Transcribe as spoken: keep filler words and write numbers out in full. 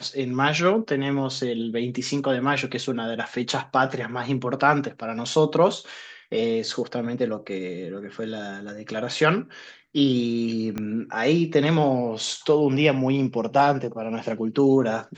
en mayo tenemos el veinticinco de mayo, que es una de las fechas patrias más importantes para nosotros. Es justamente lo que, lo que fue la, la declaración. Y ahí tenemos todo un día muy importante para nuestra cultura.